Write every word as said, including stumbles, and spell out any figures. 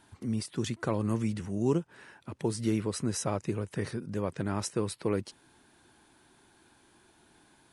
místu říkalo Nový Dvůr a později v osmdesátých letech devatenáctého století